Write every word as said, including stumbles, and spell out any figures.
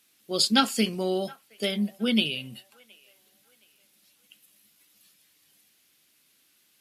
was nothing more than whinnying.